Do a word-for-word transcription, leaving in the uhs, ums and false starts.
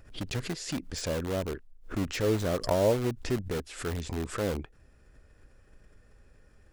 He took his seat beside Robert, who chose out all the tidbits for his new friend.